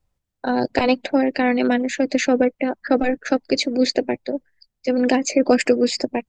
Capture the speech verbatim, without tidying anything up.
Connect হওয়ার কারণে মানুষ হয়তো সবারটা সবার সবকিছু বুঝতে পারতো, যেমন গাছের কষ্ট বুঝতে পারতো।